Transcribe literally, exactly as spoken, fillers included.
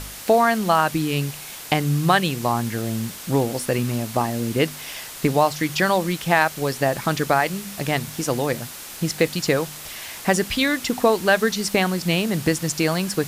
foreign lobbying and money laundering rules that he may have violated. The Wall Street Journal recap was that Hunter Biden, again, he's a lawyer, he's fifty-two, has appeared to, quote, leverage his family's name in business dealings with